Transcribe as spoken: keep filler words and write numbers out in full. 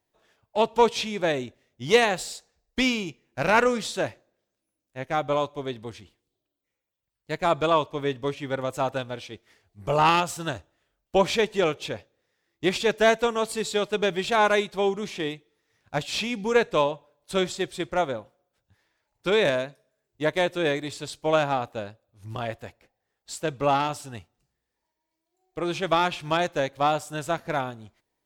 Odpočívej, jes, pij, raduj se. Jaká byla odpověď Boží? Jaká byla odpověď Boží ve dvacátém verši? Blázne, pošetilče, ještě této noci si o tebe vyžárají tvou duši a čí bude to, co jsi připravil. To je, jaké to je, když se spoléháte v majetek. Jste blázni, protože váš majetek vás nezachrání.